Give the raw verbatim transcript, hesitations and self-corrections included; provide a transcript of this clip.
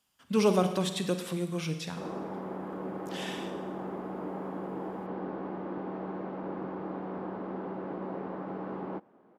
dużo wartości do twojego życia.